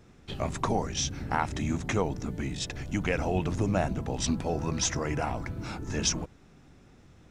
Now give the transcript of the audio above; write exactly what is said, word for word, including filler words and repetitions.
Of course, after you've killed the beast, you get hold of the mandibles and pull them straight out. This way.